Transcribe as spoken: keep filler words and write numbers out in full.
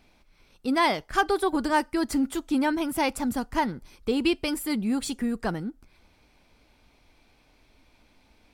이날 카도조 고등학교 증축 기념 행사에 참석한 데이빗 뱅스 뉴욕시 교육감은